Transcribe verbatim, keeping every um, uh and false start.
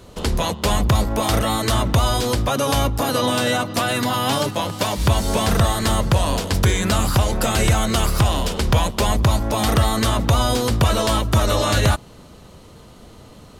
Пора на бал, падала, падала, я поймал. Пора на бал, ты нахалка, я нахал. Пора на бал, падала, падала, я